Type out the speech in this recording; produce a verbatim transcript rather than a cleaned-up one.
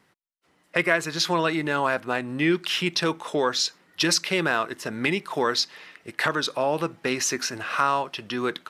Hey guys, I just want to let you know I have my new keto course just came out. It's a mini course. It covers all the basics and how to do it